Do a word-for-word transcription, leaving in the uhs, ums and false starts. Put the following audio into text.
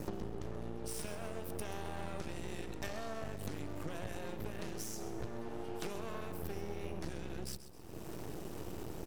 Self-doubt in every crevice. Your fingers